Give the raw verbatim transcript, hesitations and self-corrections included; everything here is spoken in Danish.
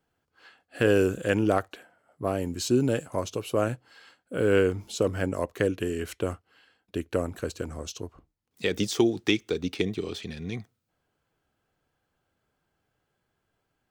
havde anlagt vejen ved siden af, Hostrupsvej, øh, som han opkaldte efter digteren Christian Hostrup. Ja, de to digter, de kendte jo også hinanden, ikke?